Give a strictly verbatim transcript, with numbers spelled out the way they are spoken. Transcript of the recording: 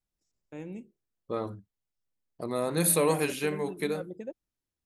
فاهمني؟ فاهم. انا نفسي اروح انت الجيم اتمرنت جيم وكده. قبل كده؟